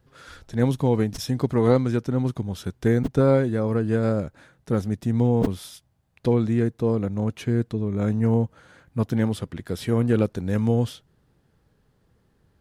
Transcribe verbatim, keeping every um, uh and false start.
Teníamos como veinticinco programas, ya tenemos como setenta y ahora ya transmitimos todo el día y toda la noche, todo el año. No teníamos aplicación, ya la tenemos.